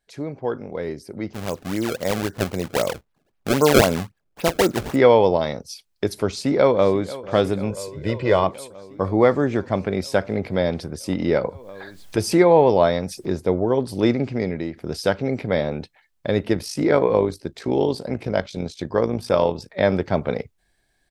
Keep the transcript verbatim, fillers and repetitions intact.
two important ways that we can help you and your company grow. Number one, check out the C O O Alliance. It's for C O Os, presidents, V P Ops, or whoever is your company's second in command to the C E O. The C O O Alliance is the world's leading community for the second in command, and it gives C O Os the tools and connections to grow themselves and the company.